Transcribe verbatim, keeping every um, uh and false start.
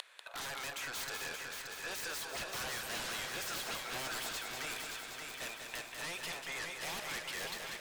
I'm interested in. This is what I value. This is what matters to me. And, and they can be an advocate